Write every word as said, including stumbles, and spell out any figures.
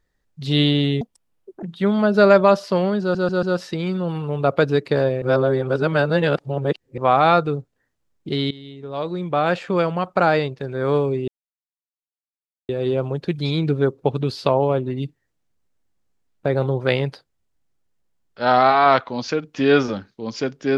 de, de umas elevações, às vezes assim, não, não dá para dizer que é elevador, mas é menos, um meio elevado, e logo embaixo é uma praia, entendeu? E, e aí é muito lindo ver o pôr do sol ali, pegando o vento. Ah, com certeza, com certeza.